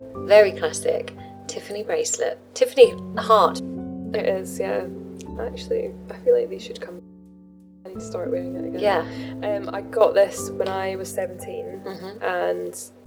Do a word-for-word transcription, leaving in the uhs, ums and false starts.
Very classic. Tiffany bracelet. Tiffany heart. It is, yeah. Actually, I feel like these should come. I need to start wearing it again. Yeah. Um, I got this when I was seventeen, mm-hmm. and